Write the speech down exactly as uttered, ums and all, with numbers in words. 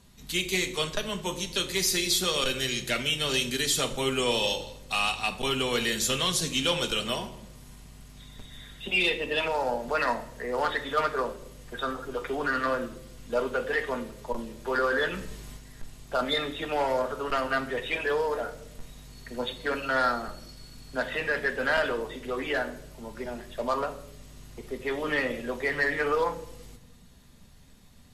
Quique, contame un poquito qué se hizo en el camino de ingreso a Pueblo a, a Pueblo Belén. Son once kilómetros, ¿no? Sí, es que tenemos, bueno, eh, once kilómetros, que son los que unen, ¿no?, el, la ruta tres con, con Pueblo Belén. También hicimos nosotros una, una ampliación de obra, que consistió en una, una senda peatonal o ciclovía, como quieran llamarla, este, que une lo que es Medir dos